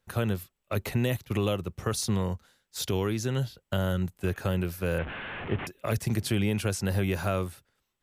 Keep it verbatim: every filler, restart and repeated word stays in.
kind of, I connect with a lot of the personal stories in it, and the kind of, uh, it. I think it's really interesting how you have